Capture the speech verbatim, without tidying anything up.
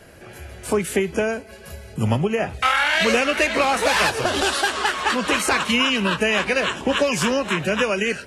foi feita numa mulher. Mulher não tem próstata, não tem saquinho, não tem aquele, o conjunto, entendeu? Ali